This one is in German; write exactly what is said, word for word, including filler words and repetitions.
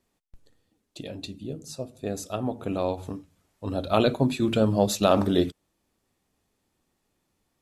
Die Antivirensoftware ist Amok gelaufen und hat alle Computer im Haus lahmgelegt.